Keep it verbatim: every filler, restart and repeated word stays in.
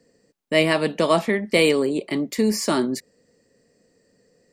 They have a daughter, Daly, and two sons.